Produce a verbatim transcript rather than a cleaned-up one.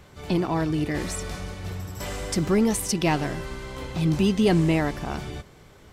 in our leaders to bring us together and be the America